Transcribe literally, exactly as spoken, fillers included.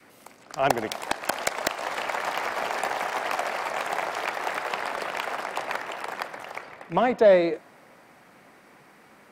I'm going to... My day